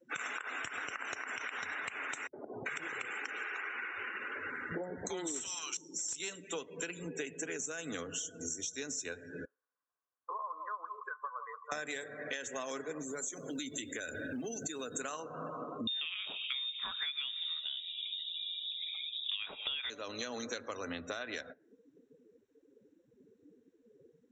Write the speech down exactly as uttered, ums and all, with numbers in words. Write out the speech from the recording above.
Com só ciento trinta e três anos de existência, a União Interparlamentária é a organização política multilateral da União Interparlamentária